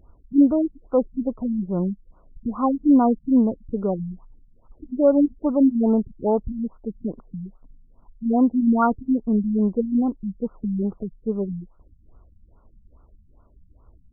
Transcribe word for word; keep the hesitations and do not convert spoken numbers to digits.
In those special occasions, we have the night and met together, together for the moment of all past differences, and uniting in the enjoyment of the same festivities.